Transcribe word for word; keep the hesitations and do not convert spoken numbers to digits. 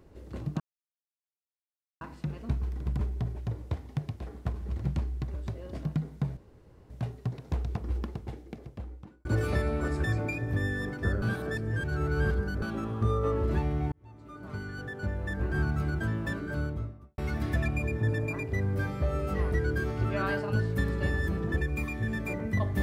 middel.